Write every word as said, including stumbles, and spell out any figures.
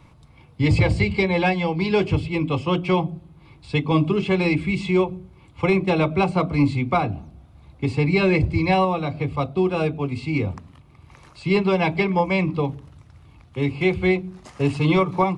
Y es así que en el año mil ochocientos ocho se construye el edificio frente a la plaza principal, que sería destinado a la jefatura de policía, siendo en aquel momento el jefe el señor Juan